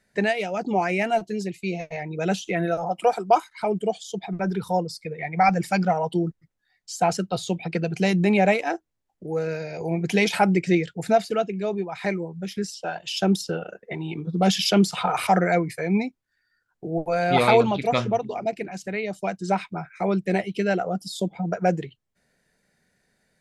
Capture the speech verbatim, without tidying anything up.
تنقي اوقات معينه تنزل فيها، يعني بلاش، يعني لو هتروح البحر حاول تروح الصبح بدري خالص كده، يعني بعد الفجر على طول، الساعه ستة الصبح كده بتلاقي الدنيا رايقه و... وما بتلاقيش حد كتير، وفي نفس الوقت الجو بيبقى حلو، ما بيبقاش لسه الشمس، يعني ما بتبقاش الشمس ح- حر قوي، فاهمني؟ ايوه وحاول ايوه ما اكيد تروحش فاهم. برضو اماكن اثريه في وقت زحمه، حاول تنقي كده الاوقات الصبح ب- بدري.